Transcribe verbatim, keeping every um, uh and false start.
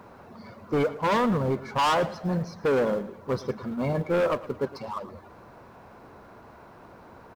The only tribesman spared was the commander of the battalion.